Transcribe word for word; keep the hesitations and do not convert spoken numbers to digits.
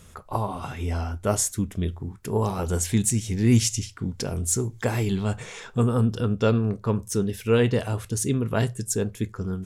Oh ja, das tut mir gut. Oh, das fühlt sich richtig gut an. So geil. Und, und, und dann kommt so eine Freude auf, das immer weiterzuentwickeln.